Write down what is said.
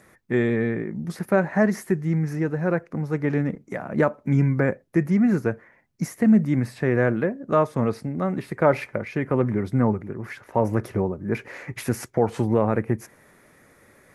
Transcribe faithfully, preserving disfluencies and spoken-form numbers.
Ee, bu sefer her istediğimizi ya da her aklımıza geleni ya yapmayayım be dediğimizde istemediğimiz şeylerle daha sonrasından işte karşı karşıya kalabiliyoruz. Ne olabilir? Bu işte fazla kilo olabilir. İşte sporsuzluğa, hareket